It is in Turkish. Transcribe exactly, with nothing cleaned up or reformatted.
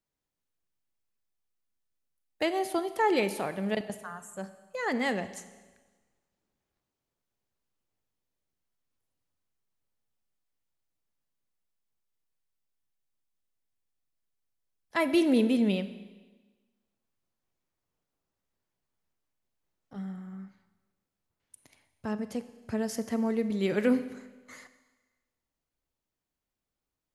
Ben en son İtalya'yı sordum, Rönesans'ı. Yani evet. Ay bilmeyeyim bilmeyeyim. Aa, ben bir tek parasetamolü biliyorum.